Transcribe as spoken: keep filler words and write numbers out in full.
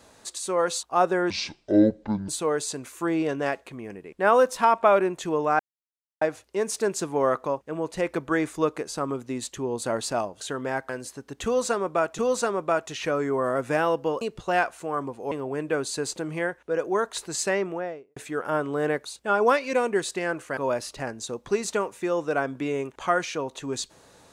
source, others open source and free in that community. Now let's hop out into a live instance of Oracle and we'll take a brief look at some of these tools ourselves. Sir Mac friends that the tools I'm about tools I'm about to show you are available on any platform of a Windows system here, but it works the same way if you're on Linux. Now I want you to understand friends, O S ten, so please don't feel that I'm being partial to a